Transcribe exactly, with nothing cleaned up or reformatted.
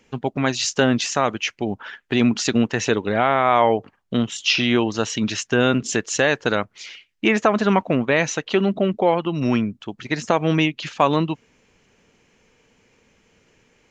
um pouco mais distante, sabe? Tipo, primo de segundo, terceiro grau, uns tios assim distantes, etcétera. E eles estavam tendo uma conversa que eu não concordo muito, porque eles estavam meio que falando